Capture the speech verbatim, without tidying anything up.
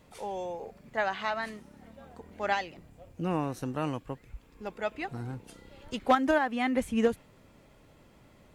o trabajaban por alguien? No, sembraron lo propio. ¿Lo propio? Ajá. ¿Y cuándo habían recibido